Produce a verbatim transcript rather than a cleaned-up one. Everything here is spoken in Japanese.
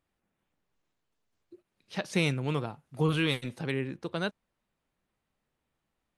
せんえんのものがごじゅうえんで食べれるとかなっ